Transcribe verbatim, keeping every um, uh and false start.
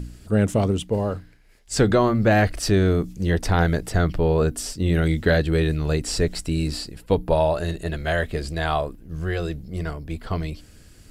grandfather's bar. So going back to your time at Temple, it's, you know, you graduated in the late sixties. Football in, in America is now really, you know, becoming